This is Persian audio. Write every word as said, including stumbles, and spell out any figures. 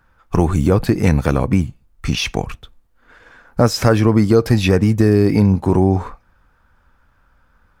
روحیات انقلابی پیش برد. از تجربیات جدید این گروه